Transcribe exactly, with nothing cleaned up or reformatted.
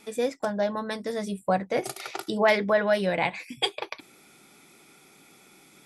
veces cuando hay momentos así fuertes, igual vuelvo a llorar.